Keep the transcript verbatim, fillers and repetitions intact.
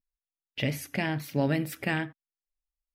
česká, slovenská,